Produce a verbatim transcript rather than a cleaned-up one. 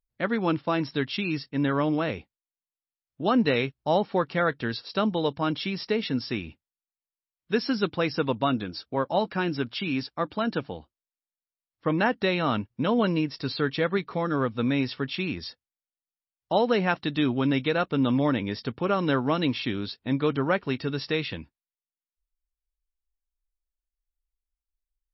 everyone finds their cheese in their own way. One day, all four characters stumble upon Cheese Station C. This is a place of abundance where all kinds of cheese are plentiful. From that day on, no one needs to search every corner of the maze for cheese. All they have to do when they get up in the morning is to put on their running shoes and go directly to the station.